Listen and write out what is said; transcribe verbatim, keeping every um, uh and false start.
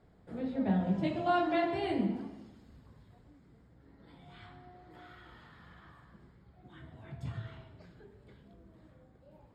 Where's your belly? Take a long breath in.